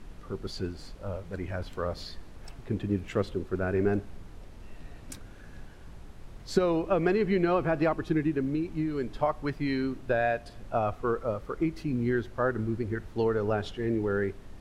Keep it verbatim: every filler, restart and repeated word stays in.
purposes uh, that he has for us. Continue to trust him for that. Amen. So uh, many of you know I've had the opportunity to meet you and talk with you that uh, for uh, for eighteen years prior to moving here to Florida last January,